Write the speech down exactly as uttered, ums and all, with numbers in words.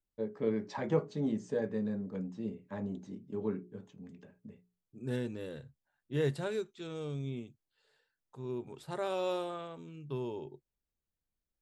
그, 그 자격증이 있어야 되는 건지 아닌지 요걸 여쭙니다. 네. 네네. 예, 자격증이 그뭐 사람도